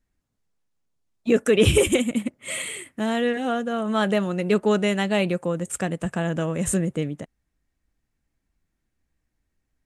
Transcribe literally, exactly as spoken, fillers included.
ゆっくりなるほど。まあでもね、旅行で、長い旅行で疲れた体を休めてみたい